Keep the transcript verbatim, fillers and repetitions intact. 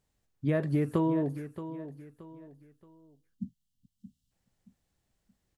यार ये तो